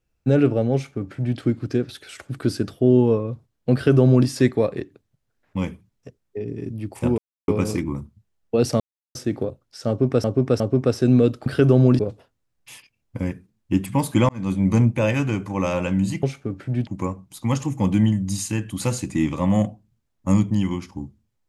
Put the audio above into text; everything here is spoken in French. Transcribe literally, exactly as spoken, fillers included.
Elle, vraiment, je peux plus du tout écouter parce que je trouve que c'est trop euh, ancré dans mon lycée, quoi. Et, Ouais, et du c'est un coup, peu euh, passé, quoi. ouais, c'est un peu passé, quoi. C'est un peu passé, un peu passé, un peu passé de mode, ancré dans mon lycée, quoi. Ouais. Et tu penses que là, on est dans une bonne période pour la, la musique Je peux plus du tout. ou pas? Parce que moi, je trouve qu'en deux mille dix-sept, tout ça, c'était vraiment un autre niveau, je trouve.